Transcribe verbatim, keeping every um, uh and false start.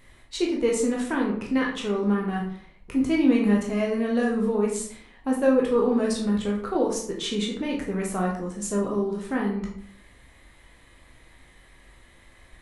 She did this in a frank, natural manner, continuing her tale in a low voice, as though it were almost a matter of course that she should make the recital to so old a friend.